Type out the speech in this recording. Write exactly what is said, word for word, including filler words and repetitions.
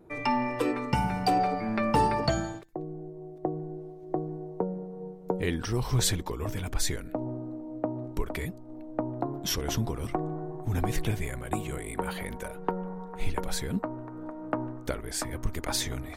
El rojo es el color de la pasión. ¿Por qué? Solo es un color, una mezcla de amarillo y magenta. ¿Y la pasión? Tal vez sea porque pasión